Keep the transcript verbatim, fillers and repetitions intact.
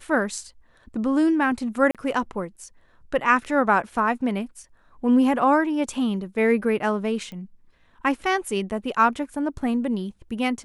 First, the balloon mounted vertically upwards, but after about five minutes, when we had already attained a very great elevation, I fancied that the objects on the plain beneath began to